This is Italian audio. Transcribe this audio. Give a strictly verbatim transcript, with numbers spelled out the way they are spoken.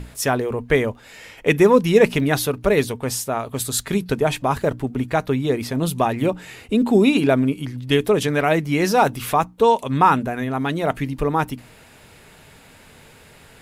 europeo. E devo dire che mi ha sorpreso questa, questo scritto di Aschbacher pubblicato ieri, se non sbaglio, in cui la, il direttore generale di E S A di fatto manda nella maniera più diplomatica